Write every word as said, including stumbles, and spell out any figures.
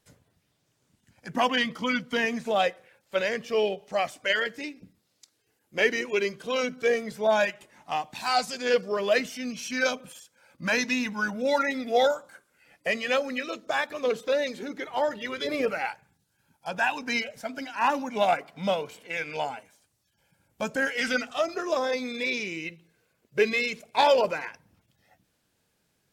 It probably include things like financial prosperity. Maybe it would include things like uh, positive relationships, maybe rewarding work. And you know, when you look back on those things, who could argue with any of that? Uh, that would be something I would like most in life. But there is an underlying need beneath all of that.